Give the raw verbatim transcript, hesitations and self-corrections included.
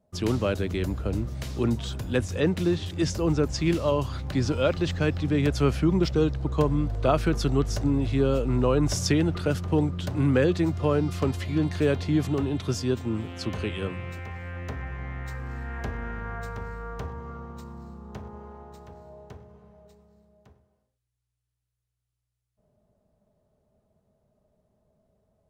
weitergeben können. Und letztendlich ist unser Ziel auch, diese Örtlichkeit, die wir hier zur Verfügung gestellt bekommen, dafür zu nutzen, hier einen neuen Szene-Treffpunkt, einen Melting Point von vielen Kreativen und Interessierten zu kreieren.